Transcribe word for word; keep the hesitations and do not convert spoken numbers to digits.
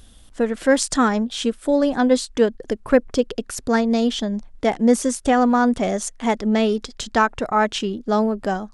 For the first time, she fully understood the cryptic explanation that Missus Talamantes had made to Doctor Archie long ago.